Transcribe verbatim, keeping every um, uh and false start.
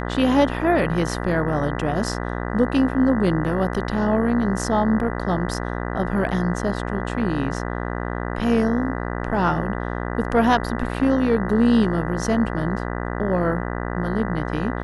She had heard his farewell address, looking from the window at the towering and somber clumps of her ancestral trees. Pale, proud, with perhaps a peculiar gleam of resentment or malignity,